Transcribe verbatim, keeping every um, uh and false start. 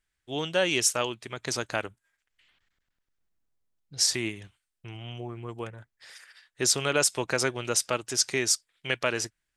Segunda y esta última que sacaron. Sí, muy, muy buena. Es una de las pocas segundas partes que es, me parece